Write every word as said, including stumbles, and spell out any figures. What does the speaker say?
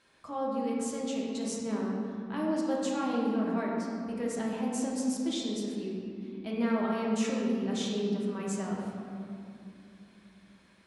Called you eccentric just now. I was but trying your heart, because I had some suspicions of you, and now I am truly ashamed of myself.